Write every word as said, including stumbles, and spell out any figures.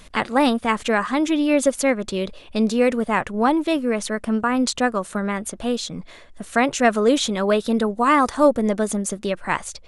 at length after a hundred years of servitude, endured without one vigorous or combined struggle for emancipation, the French Revolution awakened a wild hope in the bosoms of the oppressed.